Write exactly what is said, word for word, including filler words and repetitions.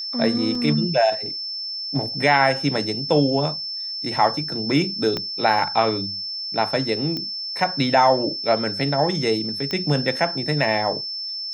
Tại vì cái vấn À, đề một guide khi mà dẫn tour á thì họ chỉ cần biết được là ừ là phải dẫn khách đi đâu, rồi mình phải nói gì, mình phải thuyết minh cho khách như thế nào,